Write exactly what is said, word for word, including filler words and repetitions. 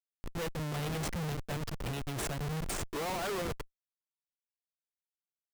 where the money is coming from to pay these settlements? Well, I wrote